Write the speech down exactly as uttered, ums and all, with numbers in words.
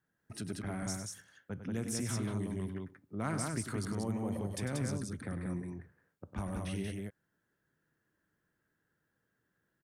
to the past, but let's see how long it will last, because more and more hotels are becoming apparent here.